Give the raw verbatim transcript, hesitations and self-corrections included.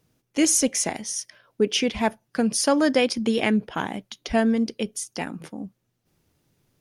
This success, which should have consolidated the empire, determined its downfall.